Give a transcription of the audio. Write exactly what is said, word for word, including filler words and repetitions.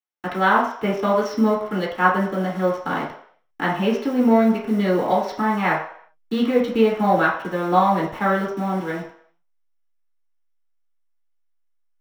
At last they saw the smoke from the cabins on the hillside, and hastily mooring the canoe, all sprang out, eager to be at home after their long and perilous wandering.